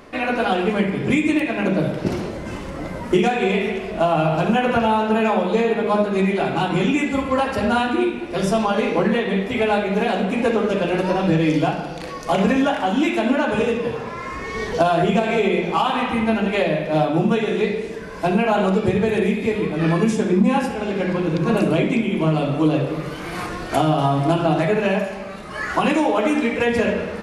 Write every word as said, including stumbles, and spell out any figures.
ಕನ್ನಡತನ ultimately ಪ್ರೀತಿನೇ ಕನ್ನಡತನ. ಹೀಗಾಗಿ ಕನ್ನಡತನ ಅಂದ್ರೆ ನಾವು ಒಳ್ಳೆ ಇರಬೇಕು ಅಂತ ಏನಿಲ್ಲ. ನಾವು ಎಲ್ಲಿದ್ರು ಕೂಡ ಚೆನ್ನಾಗಿ ಕೆಲಸ ಮಾಡಿ ಒಳ್ಳೆ ವ್ಯಕ್ತಿಗಳಾಗಿದ್ರೆ ಅದಕ್ಕಿಂತ ದೊಡ್ಡ ಕನ್ನಡತನ ಬೇರೆ ಇಲ್ಲ. ಅದರಿಂದ ಅಲ್ಲಿ ಕನ್ನಡ ಬೆಳೆಯುತ್ತೆ. ಹೀಗಾಗಿ ಆ ರೀತಿಯಿಂದ ನನಗೆ ಮುಂಬೈಯಲ್ಲಿ ಕನ್ನಡ ಅನ್ನೋದು ಬೇರೆ ಬೇರೆ ರೀತಿಯಲ್ಲಿ ನನ್ನ ಮನುಷ್ಯ ವಿನ್ಯಾಸಗಳಲ್ಲಿ ಕಂಡುಬಂದಿದ್ದರಿಂದ ನನ್ನ ರೈಟಿಂಗಿಗೆ ಬಹಳ ಅನುಕೂಲ ಆಯಿತು. ನನ್ನ ಯಾಕಂದ್ರೆ ಮನೆಗೂ ವಾಟ್ ಈಸ್ ಲಿಟ್ರೇಚರ್